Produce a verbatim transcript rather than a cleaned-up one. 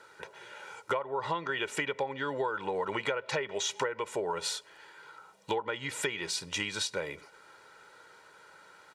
God, we're hungry to feed upon your word, Lord, and we got a table spread before us. Lord, may you feed us in Jesus' name.